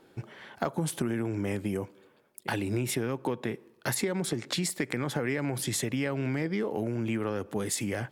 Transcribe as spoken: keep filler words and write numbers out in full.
a construir un medio. Al inicio de Ocote, hacíamos el chiste que no sabríamos si sería un medio o un libro de poesía.